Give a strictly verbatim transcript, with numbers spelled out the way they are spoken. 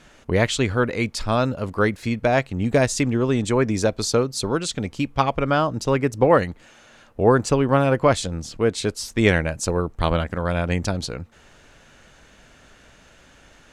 We actually heard a ton of great feedback, and you guys seem to really enjoy these episodes, so we're just going to keep popping them out until it gets boring, or until we run out of questions, which it's the internet, so we're probably not going to run out anytime soon.